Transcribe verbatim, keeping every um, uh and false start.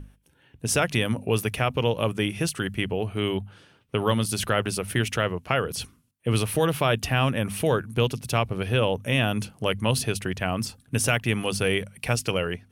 Nisactium was the capital of the History people, who the Romans described as a fierce tribe of pirates. It was a fortified town and fort built at the top of a hill, and, like most History towns, Nisactium was a castellary.